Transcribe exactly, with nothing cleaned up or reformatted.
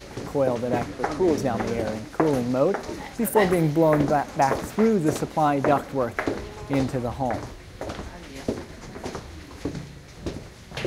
coil that actually cools down the air in cooling mode before being blown back, back through the supply ductwork into the home.